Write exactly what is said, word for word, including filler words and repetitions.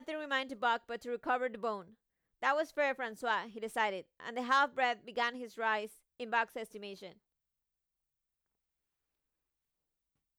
nothing remained to Buck but to recover the bone. That was fair, Francois, he decided, and the half-breed began his rise in Buck's estimation.